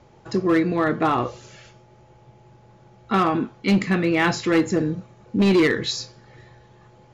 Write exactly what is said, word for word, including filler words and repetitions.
to worry more about um, incoming asteroids and meteors.